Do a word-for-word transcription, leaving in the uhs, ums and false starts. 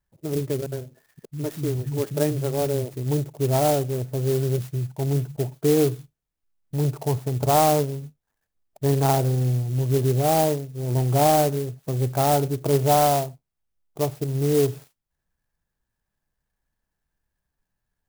na brincadeira. Mas sim, os meus treinos agora têm muito cuidado, a fazer exercício com muito pouco peso, muito concentrado, treinar mobilidade, alongar, fazer cardio. Para já, próximo mês,